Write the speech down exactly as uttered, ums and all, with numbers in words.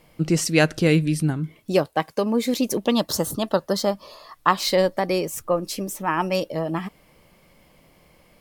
ty svátky a jejich význam. Jo, tak to můžu říct úplně přesně, protože až tady skončím s vámi na